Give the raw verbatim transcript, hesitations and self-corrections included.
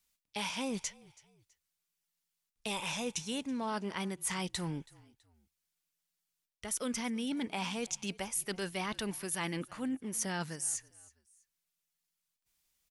Erhält. Er erhält jeden Morgen eine Zeitung. Das Unternehmen erhält die beste Bewertung für seinen Kundenservice.